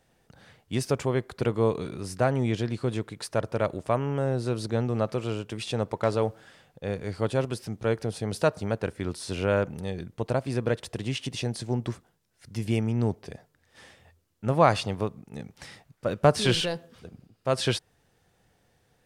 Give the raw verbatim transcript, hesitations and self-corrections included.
Jest to człowiek, którego zdaniu, jeżeli chodzi o Kickstartera, ufam ze względu na to, że rzeczywiście no, pokazał chociażby z tym projektem swoim ostatnim, Etherfields, że potrafi zebrać czterdzieści tysięcy funtów w dwie minuty. No właśnie, bo patrzysz... Patrzysz